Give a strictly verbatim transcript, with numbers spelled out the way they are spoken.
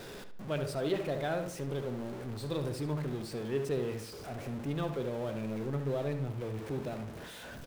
Bueno, ¿sabías que acá siempre como nosotros decimos que el dulce de leche es argentino, pero bueno, en algunos lugares nos lo disputan?